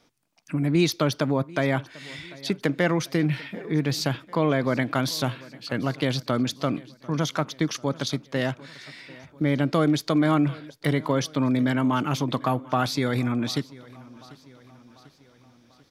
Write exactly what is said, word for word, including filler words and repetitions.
viisitoista vuotta ja sitten perustin yhdessä kollegoiden kanssa sen lakiasiatoimiston runsas kaksikymmentäyksi vuotta sitten ja meidän toimistomme on erikoistunut nimenomaan asuntokauppa-asioihin, on ne sitten